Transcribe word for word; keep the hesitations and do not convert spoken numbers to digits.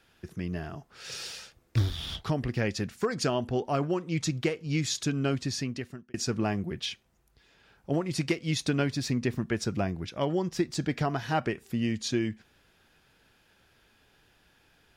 with me now. Complicated. For example, I want you to get used to noticing different bits of language. I want you to get used to noticing different bits of language. I want it to become a habit for you to